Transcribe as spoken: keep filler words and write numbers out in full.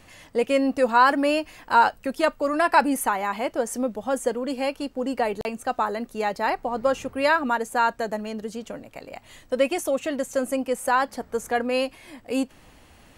लेकिन त्यौहार में आ, क्योंकि अब कोरोना का भी साया है, तो ऐसे में बहुत ज़रूरी है कि पूरी गाइडलाइंस का पालन किया जाए। बहुत बहुत शुक्रिया हमारे साथ धर्मेंद्र जी जुड़ने के लिए। तो देखिए, सोशल डिस्टेंसिंग के साथ छत्तीसगढ़ में ईद